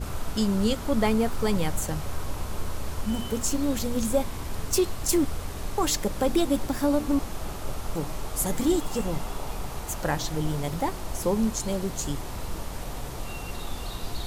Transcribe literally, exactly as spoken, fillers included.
И никуда не отклоняться. Но почему же нельзя чуть-чуть, немножко побегать по холодному, согреть его? Спрашивали иногда солнечные лучи.